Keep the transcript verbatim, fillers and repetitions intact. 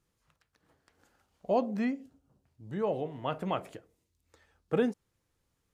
Oddiy buyog'im matematika. Birinchi